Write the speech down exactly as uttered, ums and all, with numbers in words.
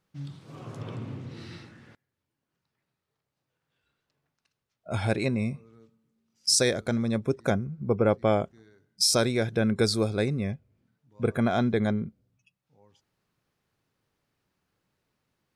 Hari ini saya akan menyebutkan beberapa sariyah dan ghazwah lainnya berkenaan dengan